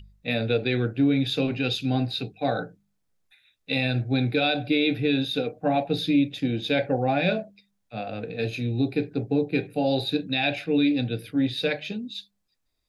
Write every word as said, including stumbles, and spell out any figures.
and uh, they were doing so just months apart. And when God gave his uh, prophecy to Zechariah, uh, as you look at the book, it falls naturally into three sections.